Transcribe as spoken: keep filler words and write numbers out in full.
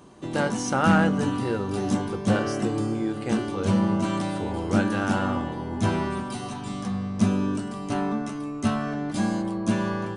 That Silent Hill is the best thing you can play for right now.